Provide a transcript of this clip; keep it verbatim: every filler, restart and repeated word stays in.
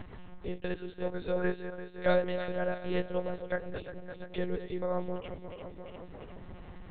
Entre sus profesores de la de la y el romano que lo estimamos.